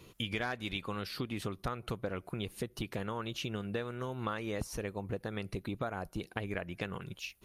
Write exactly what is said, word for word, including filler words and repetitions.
I gradi riconosciuti soltanto per alcuni effetti canonici non devono mai essere completamente equiparati ai gradi canonici.